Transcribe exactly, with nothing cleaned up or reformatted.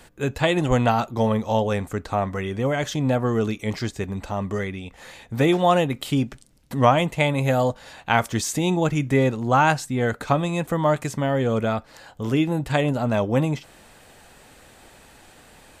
the Titans were not going all in for Tom Brady. They were actually never really interested in Tom Brady. They wanted to keep Ryan Tannehill after seeing what he did last year, coming in for Marcus Mariota, leading the Titans on that winning